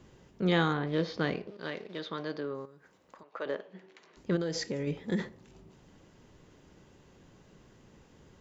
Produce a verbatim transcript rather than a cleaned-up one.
Yeah, just like like just wanted to conquer that, even though it's scary.